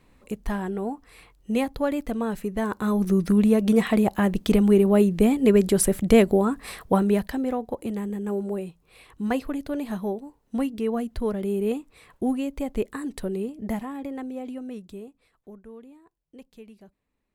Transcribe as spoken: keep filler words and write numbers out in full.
ĩtano nĩ atwarĩte maabithaa a ũthuthuria nginya harĩa athikire mwĩrĩ wa ithe nĩwe Joseph Ndegwa wa mĩaka mĩrongo ĩnana na ũmwe. Maihũrĩtwo nĩ hahũ, mũingĩ wa itũra rĩrĩ ugĩte atĩ Anthony ndararĩ na mĩario mĩingĩ, ũndũ ũrĩa nĩ kĩriga